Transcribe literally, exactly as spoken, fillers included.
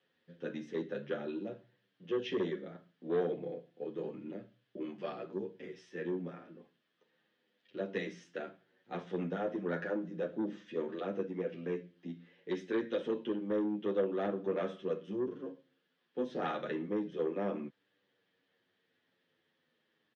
di seta gialla, giaceva, uomo o donna, un vago essere umano. La testa, affondata in una candida cuffia orlata di merletti e stretta sotto il mento da un largo nastro azzurro, posava in mezzo a un ampio